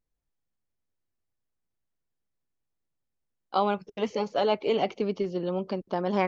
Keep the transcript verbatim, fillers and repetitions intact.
اه، انا كنت لسه اسالك ايه الاكتيفيتيز اللي ممكن تعملها،